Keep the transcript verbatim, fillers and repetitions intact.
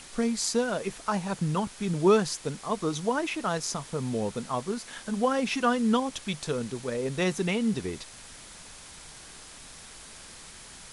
Pray, sir, if I have not been worse than others, why should I suffer more than others, and why should I not be turned away, and there's an end of it?